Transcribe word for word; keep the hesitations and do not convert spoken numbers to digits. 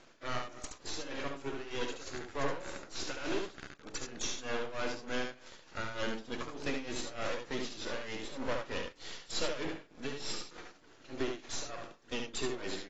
Um, it's going to come through the adjustable throttle standard, with ten inch nail wires in there. And the cool thing is uh, it features a turn bar kit. So this can be set up in two ways.